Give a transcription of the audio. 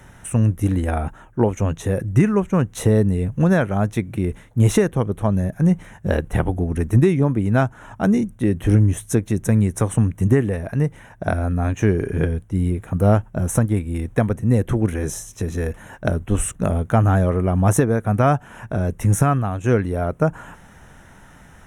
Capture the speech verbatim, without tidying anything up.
송딜이야 롭존체 딜 롭존체니 오늘 라지기 녀셰 토베토네 아니 대보고를 근데 용비나 아니 드름 뉴스적지 정이 적숨 딘델레 아니 나주 디 간다 산제기 템바티네 투구레스 제제 두스 간하여라 마세베 간다 팅산 나주리아다